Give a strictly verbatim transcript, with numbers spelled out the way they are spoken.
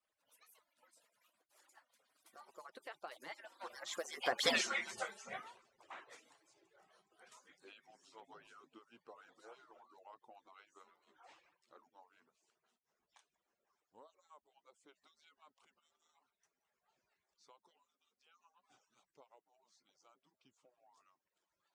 Donc on va tout faire par email. On a choisi le papier. Et ils vont nous envoyer un devis par email. On l'aura quand on arrive à, à Lougainville. Voilà, bon, on a fait le deuxième imprimeur. C'est encore un indien, hein. Apparemment, c'est les hindous qui font. Voilà.